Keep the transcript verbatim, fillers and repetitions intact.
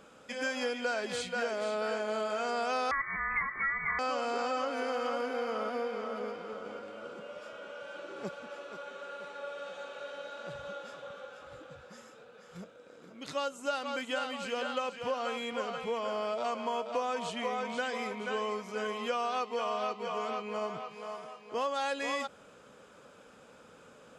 الأشجار میخواستم بگم ایشالله پایین پا، اما باشین نه این روزه یا ابا عبدالله و ولی